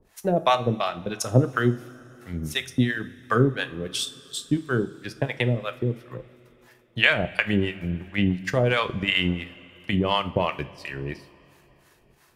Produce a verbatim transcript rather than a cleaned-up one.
It's not bottled in bond, but it's one hundred proof, mm. six-year bourbon, which super just kind of came out of left field for me. Yeah, I mean, we tried out the Beyond Bonded series.